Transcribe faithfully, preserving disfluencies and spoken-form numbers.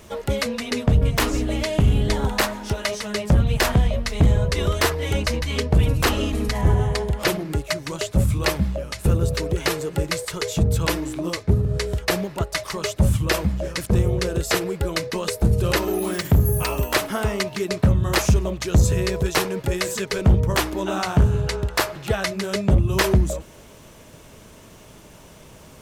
Maybe we can just lay low. Shorty, shorty, tell me how you feel. Do the things you did with me tonight. I'ma make you rush the flow. Fellas, throw your hands up, ladies, touch your toes. Look, I'm about to crush the flow. If they don't let us in, we gon' bust the dough. And oh, I ain't getting commercial, I'm just here, vision impaired, sipping on purple. I got nothing to lose.